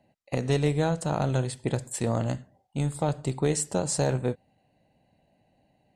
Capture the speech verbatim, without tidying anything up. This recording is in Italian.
ed è legata alla respirazione, infatti questa serve